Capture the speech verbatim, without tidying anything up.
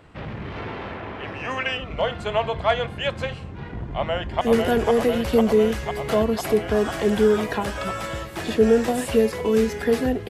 Im Juli neunzehnhundertdreiundvierzig American all that he can do, God will step in and do what you can't. Just remember, he is always present